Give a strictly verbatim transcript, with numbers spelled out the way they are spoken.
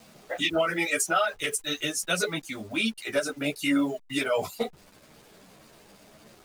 You know what I mean? It's not, it's, it, it doesn't make you weak. It doesn't make you, you know,